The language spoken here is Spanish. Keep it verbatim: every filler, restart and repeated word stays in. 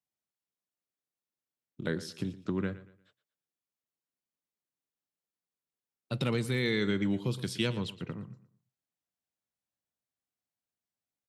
La escritura. A través de, de dibujos que hacíamos, pero